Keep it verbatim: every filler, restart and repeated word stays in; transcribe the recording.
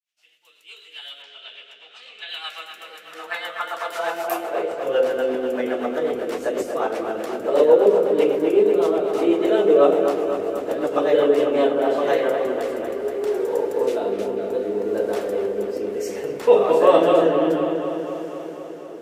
Tulad na lang yung may namatay sa ispan. Oo, hindi lang, di ba? Napakailan yung napakailan. Oo, tama. Nagalimutan natin yung sintis. Oo,